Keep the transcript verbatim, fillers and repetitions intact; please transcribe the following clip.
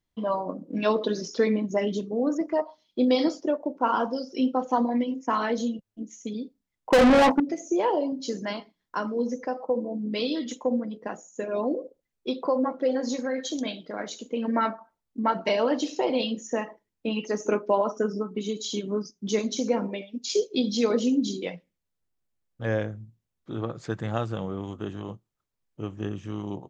no, em outros streamings aí de música e menos preocupados em passar uma mensagem em si, como acontecia antes, né? A música como meio de comunicação e como apenas divertimento. Eu acho que tem uma, uma bela diferença entre as propostas, os objetivos de antigamente e de hoje em dia. É, você tem razão. Eu vejo, eu vejo